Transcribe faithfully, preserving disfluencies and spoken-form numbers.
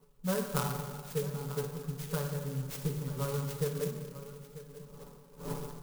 No time, said Uncle, looking straight at him, speaking low and steadily.